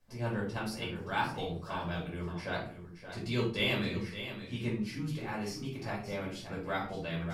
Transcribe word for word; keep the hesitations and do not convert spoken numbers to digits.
Deandra attempts a grapple combat maneuver check to deal damage. He can choose to add his sneak attack damage to the grapple damage